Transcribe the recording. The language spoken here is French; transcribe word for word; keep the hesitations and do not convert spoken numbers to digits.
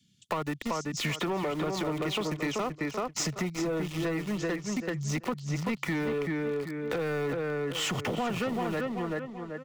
Par des pistes, des justement, ma, ma seconde question, c'était ça. C'était, euh, j'avais vu une statistique, elle disait quoi? Qui disait que, que euh, euh, sur trois jeunes, il y en a